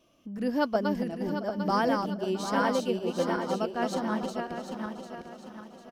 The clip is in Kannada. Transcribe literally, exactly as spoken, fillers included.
ಗೃಹ ಬಂಧನವು ಬಾಲಕಿಗೆ ಶಾಲೆಗೆ ಹೋಗಲು ಅವಕಾಶ ಮಾಡಿಕೊಟ್ಟಿತು.